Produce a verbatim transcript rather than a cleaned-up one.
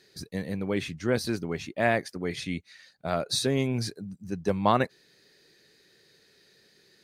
in, in the way she dresses, the way she acts, the way she uh, sings, the demonic